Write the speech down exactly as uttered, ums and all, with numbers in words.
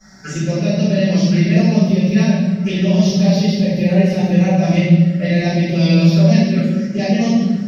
Y por tanto queremos primero concienciar y luego, en su caso, inspeccionar y sancionar también en el ámbito de los comercios. Ya no